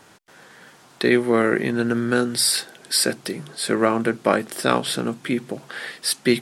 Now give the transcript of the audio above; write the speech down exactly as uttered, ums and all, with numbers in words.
They were in an immense setting, surrounded by thousands of people, speaking